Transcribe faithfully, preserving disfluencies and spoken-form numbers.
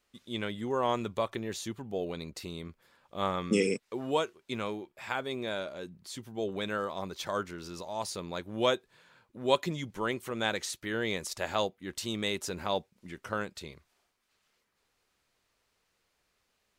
you know, you were on the Buccaneers Super Bowl winning team. Um, yeah. What, you know, having a, a Super Bowl winner on the Chargers is awesome. Like, what, what can you bring from that experience to help your teammates and help your current team?